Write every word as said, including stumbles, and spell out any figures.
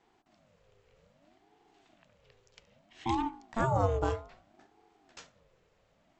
Фильм «Коломбо».